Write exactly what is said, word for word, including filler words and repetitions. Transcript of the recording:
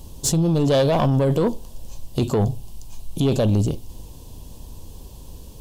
उसी में मिल जाएगा अम्बर्टो इको, ये कर लीजिए।